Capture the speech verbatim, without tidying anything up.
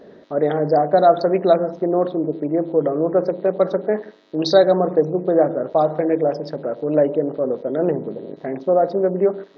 और यहाँ जाकर आप सभी क्लासेस के नोट्स उनके पीडीएफ को डाउनलोड कर सकते हैं, पढ़ सकते हैं। इंस्टाग्राम और फेसबुक पे जाकर फास्ट फ्रेंड क्लासेस छपरा को लाइक एंड फॉलो करना नहीं भूलेंगे। Thanks for watching the video.